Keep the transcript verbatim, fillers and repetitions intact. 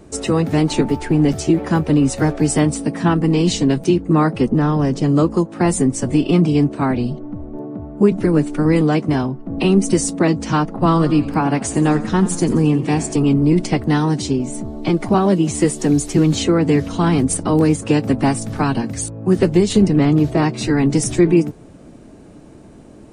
This joint venture between the two companies represents the combination of deep market knowledge and local presence of the Indian Party. Wipro with Viral Lucknow aims to spread top-quality products and are constantly investing in new technologies and quality systems to ensure their clients always get the best products, with a vision to manufacture and distribute